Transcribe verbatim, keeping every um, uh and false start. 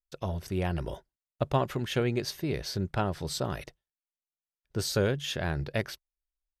of the animal, apart from showing its fierce and powerful side. The search and exploration